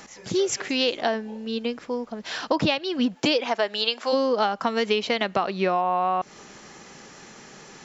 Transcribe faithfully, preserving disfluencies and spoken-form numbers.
Please create a meaningful con- okay I mean we did have a meaningful uh, conversation about your